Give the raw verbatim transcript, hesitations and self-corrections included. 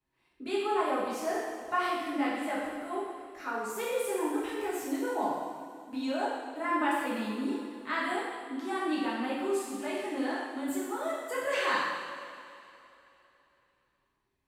बे गलायाव बिसोर बाहायखोन्दा बिजाबफोरखौ खावसे बेसेनावनो फानगासिनो दङ। बियो रां बासायनायनि आरो गियाननि गांनायखौ सुग्लायहोनो मोनसे मोजां राहा।